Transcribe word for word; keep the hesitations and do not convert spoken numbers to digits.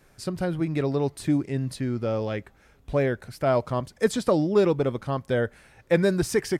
sometimes we can get a little too into the like player style comps. It's just a little bit of a comp there. And then the six